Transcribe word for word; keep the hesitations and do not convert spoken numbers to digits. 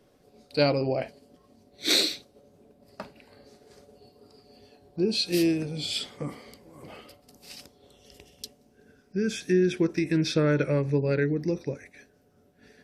It's out of the way. This is... Oh, this is what the inside of the letter would look like.